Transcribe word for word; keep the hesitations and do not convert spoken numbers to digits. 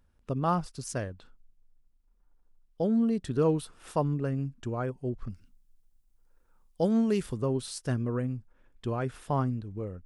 The Master said, "Only to those fumbling do I open. Only for those stammering do I find a word."